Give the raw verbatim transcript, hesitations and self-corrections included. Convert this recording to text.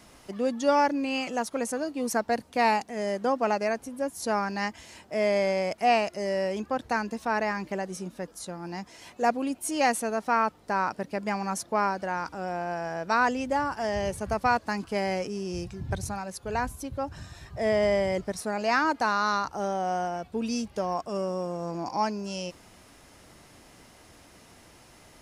Due giorni la scuola è stata chiusa perché eh, dopo la derazzizzazione eh, è eh, importante fare anche la disinfezione. La pulizia è stata fatta perché abbiamo una squadra eh, valida, eh, è stata fatta anche il personale scolastico, eh, il personale A T A ha eh, pulito eh, ogni